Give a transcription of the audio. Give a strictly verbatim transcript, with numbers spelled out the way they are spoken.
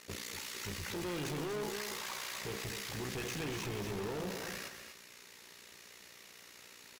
이렇게 뜨거운 식으로 이렇게 물 배출해 주시는 식으로